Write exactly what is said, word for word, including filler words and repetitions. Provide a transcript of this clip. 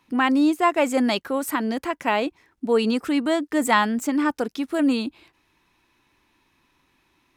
मुलुगमानि जागायजेन्नायखौ सान्नो थाखाय बयनिख्रुइबो गोजानसिन हाथरखिफोरनि